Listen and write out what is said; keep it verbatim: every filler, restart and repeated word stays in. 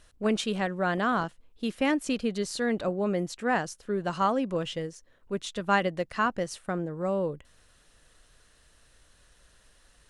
When she had run off, he fancied he discerned a woman's dress through the holly bushes, which divided the coppice from the road.